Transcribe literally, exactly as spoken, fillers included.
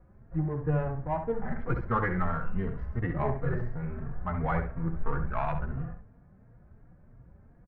You moved to Boston? I actually started in our New York City office, and my wife moved for a job, and